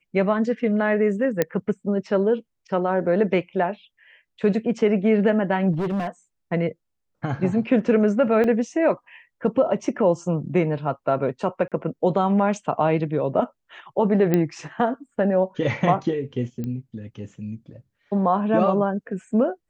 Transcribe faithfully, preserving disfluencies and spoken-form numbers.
Yabancı filmlerde izleriz ya, kapısını çalır, çalar böyle bekler. Çocuk içeri gir demeden girmez. Hani bizim kültürümüzde böyle bir şey yok. Kapı açık olsun denir hatta, böyle çatlak kapı. Odan varsa ayrı bir oda. O bile büyük şans. Hani o, Ke- ma- ke- Kesinlikle, kesinlikle. o mahrem Ya, alan kısmı